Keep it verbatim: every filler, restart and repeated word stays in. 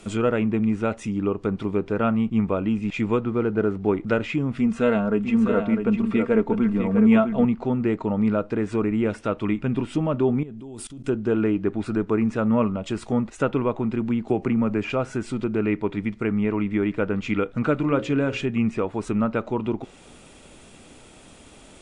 majorarea indemnizațiilor pentru veteranii, invalizii și văduvele de război, dar și înființarea în regim gratuit pentru fiecare copil din România a unui cont de economii la trezoreria statului. Pentru suma de o mie două sute de lei depusă de părinți anual în acest cont, statul va contribui cu o primă de șase sute de lei, potrivit premierului Viorica Dăncilă. În cadrul aceleași ședințe au fost semnate acorduri cu